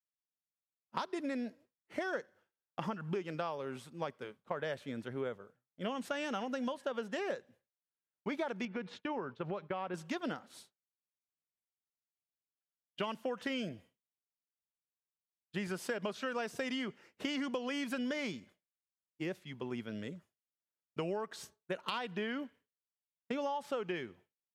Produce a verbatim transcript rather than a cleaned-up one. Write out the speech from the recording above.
I didn't inherit one hundred billion dollars like the Kardashians or whoever. You know what I'm saying? I don't think most of us did. We got to be good stewards of what God has given us. John fourteen, Jesus said, most surely I say to you, he who believes in me, if you believe in me, the works that I do, he will also do.